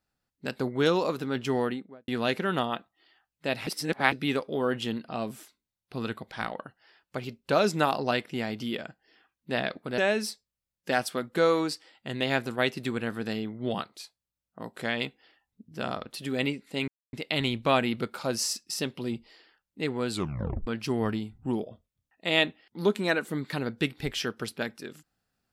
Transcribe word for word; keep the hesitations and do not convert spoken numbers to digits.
that the will of the majority, whether you like it or not, that has to be the origin of political power. But he does not like the idea that what it says, that's what goes, and they have the right to do whatever they want. Okay? The, to do anything to anybody because simply it was a majority rule. And looking at it from kind of a big picture perspective,